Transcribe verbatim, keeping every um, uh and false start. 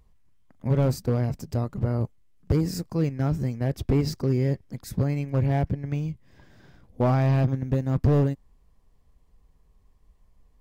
What else do I have to talk about? Basically nothing. That's basically it. Explaining what happened to me, why I haven't been uploading.